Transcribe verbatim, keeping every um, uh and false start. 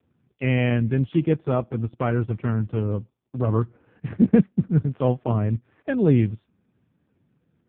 And then she gets up, and the spiders have turned to rubber. It's all fine, and leaves.